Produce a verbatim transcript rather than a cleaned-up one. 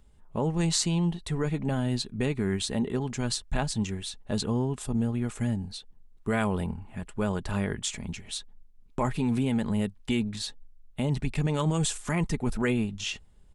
always seemed to recognize beggars and ill-dressed passengers as old familiar friends, growling at well-attired strangers, barking vehemently at gigs, and becoming almost frantic with rage